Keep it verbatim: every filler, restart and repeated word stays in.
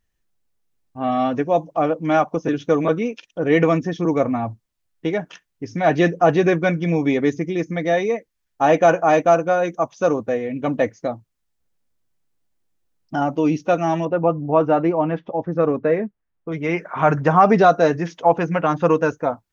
हाँ देखो, अब अगर मैं आपको सजेस्ट करूंगा कि रेड वन से शुरू करना आप। ठीक है। इसमें अजय अजय देवगन की मूवी है। बेसिकली इसमें क्या है, ये आयकार आयकार का एक अफसर होता है, इनकम टैक्स का। हाँ, तो इसका काम होता है, बहुत बहुत ज्यादा ही ऑनेस्ट ऑफिसर होता है ये। तो ये हर जहां भी जाता है, जिस ऑफिस में ट्रांसफर होता है इसका,